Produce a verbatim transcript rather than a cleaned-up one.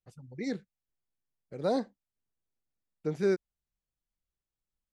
vas a morir, ¿verdad? Entonces,